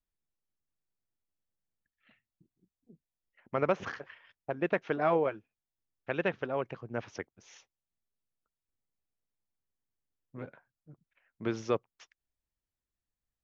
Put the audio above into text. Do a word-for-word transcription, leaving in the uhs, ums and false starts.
ما انا بس خ- خليتك في الاول خليتك في الاول تاخد نفسك بس. ب- بالظبط.